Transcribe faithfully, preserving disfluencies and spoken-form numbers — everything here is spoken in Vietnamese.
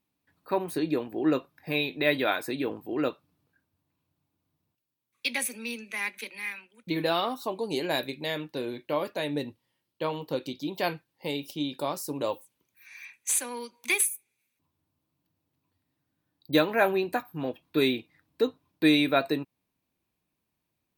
Không sử dụng vũ lực hay đe dọa sử dụng vũ lực. It doesn't mean that Vietnam would... Điều đó không có nghĩa là Việt Nam từ trói tay mình trong thời kỳ chiến tranh hay khi có xung đột. So this... Dẫn ra nguyên tắc một tùy, tức tùy vào tình